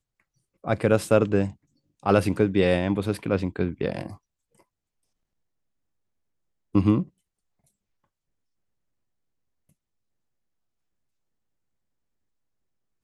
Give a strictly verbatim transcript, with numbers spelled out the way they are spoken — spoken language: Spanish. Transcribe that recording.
¿A qué hora es tarde? A las cinco es bien, vos sabes que a las cinco es bien. Ujú.